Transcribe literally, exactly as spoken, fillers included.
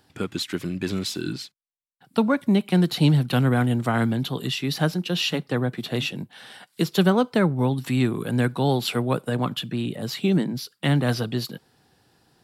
purpose-driven businesses. The work Nick and the team have done around environmental issues hasn't just shaped their reputation. It's developed their worldview and their goals for what they want to be as humans and as a business.